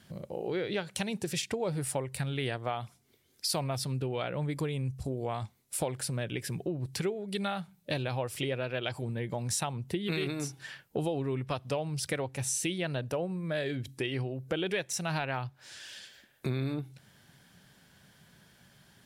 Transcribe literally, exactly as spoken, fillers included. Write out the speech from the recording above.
Och jag kan inte förstå hur folk kan leva, sådana som då är, om vi går in på folk som är liksom otrogna eller har flera relationer igång samtidigt mm. och var orolig på att de ska råka se när de är ute ihop, eller du vet såna här mm.